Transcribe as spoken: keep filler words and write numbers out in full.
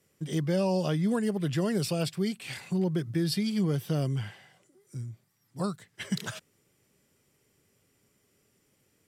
Abel, uh, you weren't able to join us last week. A little bit busy with um, work.